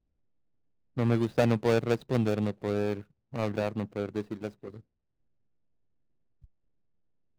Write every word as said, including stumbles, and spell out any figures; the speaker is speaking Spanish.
No me gusta no poder responder, no poder hablar, no poder decir las cosas.